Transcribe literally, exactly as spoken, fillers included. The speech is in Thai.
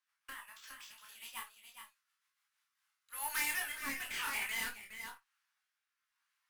อ่านักข่าวยังมาอยู่ได้ยังอยู่ได้ยังรู้ไหมเรื่องนี้ใครเป็นข่าวใหญ่ไปแล้วใหญ่ไปแล้ว